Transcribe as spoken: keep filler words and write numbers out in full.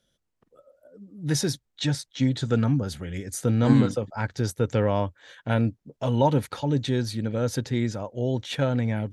this is just due to the numbers, really. It's the numbers mm. of actors that there are. And a lot of colleges, universities are all churning out